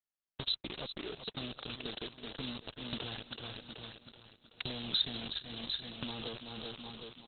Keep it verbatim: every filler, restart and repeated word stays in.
Sing, sing, sing, mother, mother, mother.